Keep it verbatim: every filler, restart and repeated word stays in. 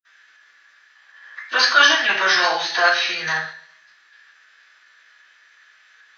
Расскажи мне, пожалуйста, Афина.